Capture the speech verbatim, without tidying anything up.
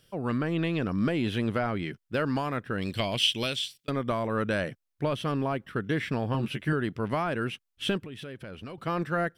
remaining an amazing value. Their monitoring costs less than a dollar a day. Plus, unlike traditional home security providers, SimpliSafe has no contract,